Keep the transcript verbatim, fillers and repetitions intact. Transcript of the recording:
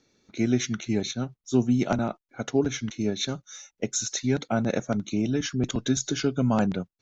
Evangelischen Kirche sowie einer katholischen Kirche existiert eine evangelisch-methodistische Gemeinde.